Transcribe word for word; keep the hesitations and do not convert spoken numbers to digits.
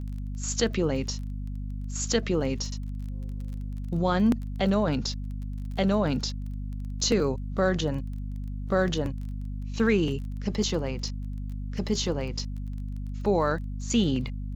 stipulate, stipulate. one. Anoint, anoint. two. Burgeon, burgeon. three. Capitulate, capitulate. four. Seed,